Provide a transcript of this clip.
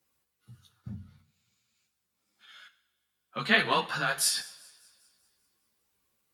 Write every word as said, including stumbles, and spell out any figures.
Okay, well, that's